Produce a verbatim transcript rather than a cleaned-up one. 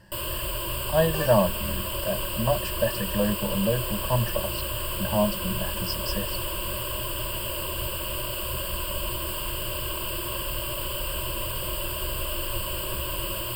I would argue that much better global and local contrast enhancement methods exist.